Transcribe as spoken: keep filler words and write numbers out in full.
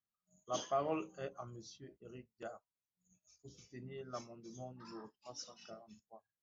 La parole est à Monsieur Éric Diard, pour soutenir l'amendement numéro trois cent quarante-trois.